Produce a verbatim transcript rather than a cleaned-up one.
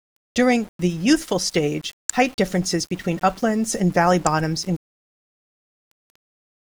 During the youthful stage, height differences between uplands and valley bottoms increase.